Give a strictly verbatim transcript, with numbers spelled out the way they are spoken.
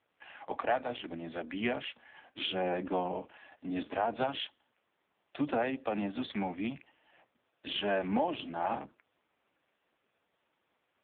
okradasz, że go nie zabijasz, że go nie zdradzasz. Tutaj Pan Jezus mówi, że można